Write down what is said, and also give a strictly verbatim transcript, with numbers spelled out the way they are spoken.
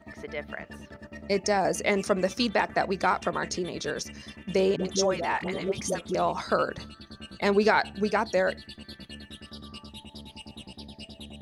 makes a difference. It does. And from the feedback that we got from our teenagers, they enjoy that and it makes them feel heard. And we got we got their